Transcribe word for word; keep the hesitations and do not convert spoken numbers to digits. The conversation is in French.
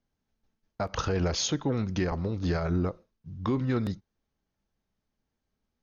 Après la Seconde Guerre mondiale, Gomiony.